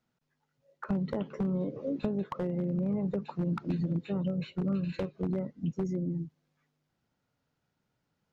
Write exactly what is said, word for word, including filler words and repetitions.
bikaba byatumye bazikorera ibinini byo kuringaniza urubyaro bishyirwa mu byo kurya by'izi nyoni